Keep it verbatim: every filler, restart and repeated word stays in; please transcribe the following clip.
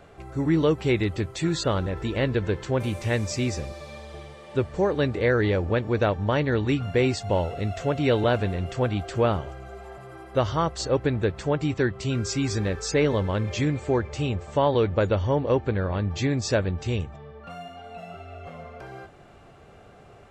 who relocated to Tucson at the end of the twenty ten season. The Portland area went without minor league baseball in twenty eleven and twenty twelve. The Hops opened the twenty thirteen season at Salem on June fourteenth, followed by the home opener on June seventeenth.